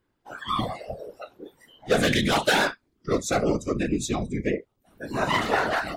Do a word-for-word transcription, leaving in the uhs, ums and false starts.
Il y avait du gratin. Claude Sarraute venait des sciences du verre.